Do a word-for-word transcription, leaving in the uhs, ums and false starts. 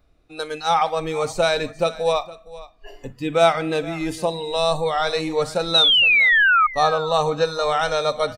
إن من أعظم وسائل التقوى اتباع النبي صلى الله عليه وسلم. قال الله جل وعلا: لقد